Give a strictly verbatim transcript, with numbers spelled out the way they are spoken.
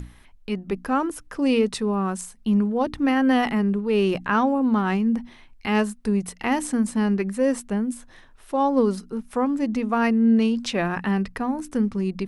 it becomes clear to us in what manner and way our mind, as to its essence and existence, follows from the divine nature and constantly